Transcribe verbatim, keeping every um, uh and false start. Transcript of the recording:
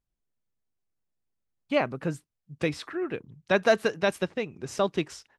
Yeah, because they screwed him. That that's that's the thing. The Celtics